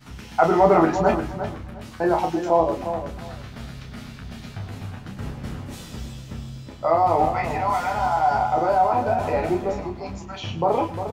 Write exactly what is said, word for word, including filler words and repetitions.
قبل ما اضرب السنايبر ايوه حد يتصور. اه وباين قوي ان انا ابيع واحده يعني، بس ممكن سماش بره